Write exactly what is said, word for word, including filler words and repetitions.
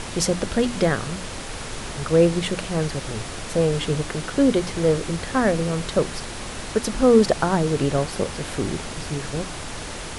She set the plate down and gravely shook hands with me, saying she had concluded to live entirely on toast, but supposed I would eat all sorts of food, as usual.